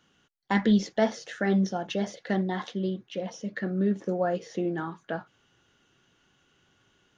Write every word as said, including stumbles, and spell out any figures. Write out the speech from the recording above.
Abby's best friends are Jessica and Natalie. Jessica moved away soon after.